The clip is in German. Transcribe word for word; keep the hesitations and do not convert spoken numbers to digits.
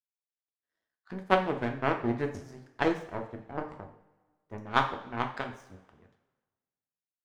Anfang November bildete sich Eis auf dem Orca, der nach und nach ganz zufriert.